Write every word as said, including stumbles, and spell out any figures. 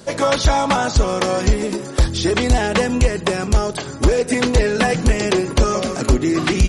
Go Shama Soroi, Shebina them get them out, waiting they like me to talk. I go delete.